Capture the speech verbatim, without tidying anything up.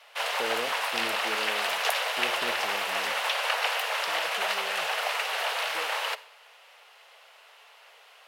pero sí me quiero, sí quiero jugar a ver.